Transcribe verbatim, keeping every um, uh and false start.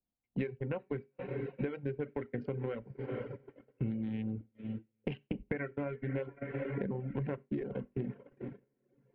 Y el que no, pues deben de ser porque son nuevos. Mm, pero no, al final era una piedra que